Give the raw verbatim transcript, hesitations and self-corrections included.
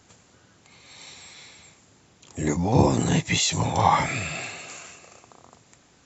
любовное письмо